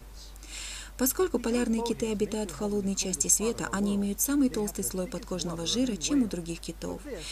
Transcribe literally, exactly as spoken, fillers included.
Поскольку полярные киты обитают в холодной части света, они имеют самый толстый слой подкожного жира, чем у других китов.